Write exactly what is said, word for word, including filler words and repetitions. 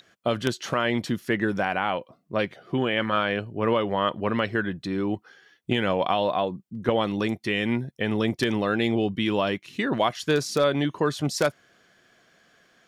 of just trying to figure that out. Like, who am I? What do I want? What am I here to do? You know, I'll I'll go on LinkedIn, and LinkedIn Learning will be like, here, watch this uh, new course from Seth